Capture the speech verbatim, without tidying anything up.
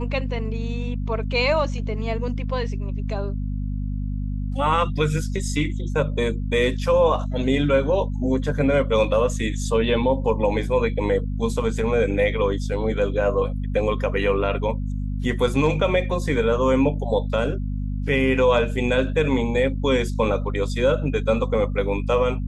nunca entendí por qué o si tenía algún tipo de significado. Ah, pues es que sí, fíjate. De hecho, a mí luego mucha gente me preguntaba si soy emo por lo mismo de que me gusta vestirme de negro y soy muy delgado y tengo el cabello largo. Y pues nunca me he considerado emo como tal, pero al final terminé pues con la curiosidad de tanto que me preguntaban.